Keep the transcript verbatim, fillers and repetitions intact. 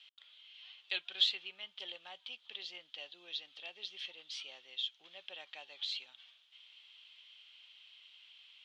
El procediment telemàtic presenta dues entrades diferenciades, una per a cada acció.